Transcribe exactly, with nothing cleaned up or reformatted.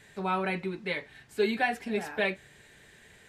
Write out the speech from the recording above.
So why would I do it there? So you guys can yeah. expect